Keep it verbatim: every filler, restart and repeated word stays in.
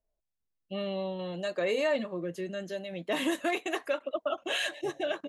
うーん、なんか AI の方が柔軟じゃねみたいな、なんか